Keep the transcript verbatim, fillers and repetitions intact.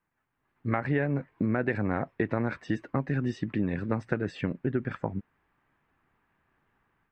Marian Maderna est un artiste interdisciplinaire d'installation et de performance.